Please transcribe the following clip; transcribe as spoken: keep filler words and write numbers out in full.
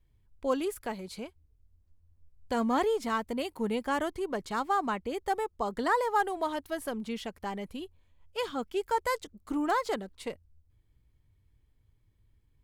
Police કહે છે, તમારી જાતને ગુનેગારોથી બચાવવા માટે તમે પગલાં લેવાનું મહત્વ સમજી શકતા નથી, એ હકીકત જ ઘૃણાજનક છે.